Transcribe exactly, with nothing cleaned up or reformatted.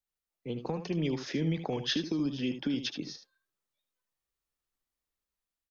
Encontre-me o filme com o título de Twitches